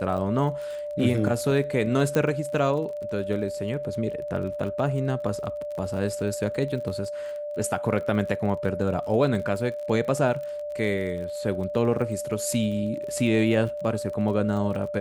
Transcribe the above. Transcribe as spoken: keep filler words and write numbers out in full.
registrado o no. Y uh-huh. en caso de que no esté registrado, entonces yo le enseño, pues mire, tal, tal página, pasa, pasa esto, esto y aquello, entonces está correctamente como perdedora. O bueno, en caso de puede pasar que según todos los registros sí, sí debía aparecer como ganadora,